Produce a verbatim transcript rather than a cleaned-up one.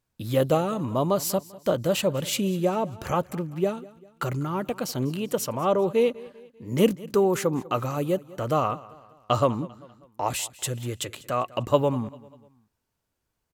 यदा मम सप्तदश वर्षीया भ्रातृव्या कर्नाटकसङ्गीतसमारोहे निर्दोषम् अगायत् तदा अहम् आश्चर्यचकिता अभवम्।